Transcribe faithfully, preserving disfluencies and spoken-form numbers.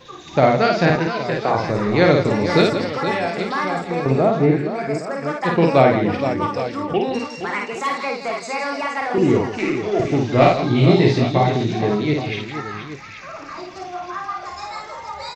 Miktarda sentez esaslarının yaratılması veya ekstrasyonunda metotlar geliştiriliyor. Bunun okulda yeni nesil particilerini yetiştiriyor.